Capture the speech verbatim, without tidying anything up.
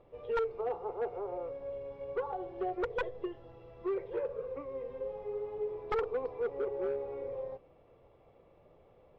I'll never get this freedom.